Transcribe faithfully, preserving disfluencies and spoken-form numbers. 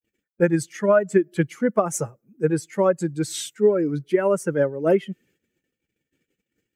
that has tried to, to trip us up, that has tried to destroy, it was jealous of our relationship.